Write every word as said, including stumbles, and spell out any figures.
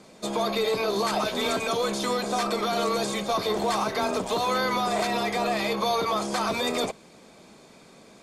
Spark it in the light. I do not know what you were talking about unless you talking guap. I got the blower in my hand, I got an A-ball in my side. I make a